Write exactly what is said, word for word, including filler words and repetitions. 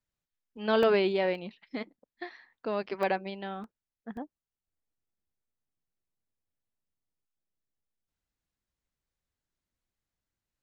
No lo veía venir. Como que para mí no. Ajá.